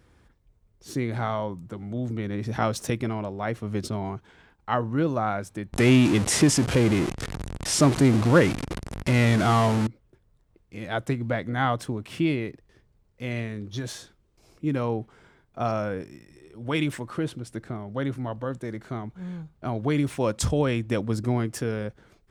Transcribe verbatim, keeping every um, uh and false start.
seeing how the movement is, how it's taking on a life of its own, I realized that they anticipated something great. And um, I think back now to a kid and just, you know, uh, waiting for Christmas to come, waiting for my birthday to come, mm. uh, waiting for a toy that was going to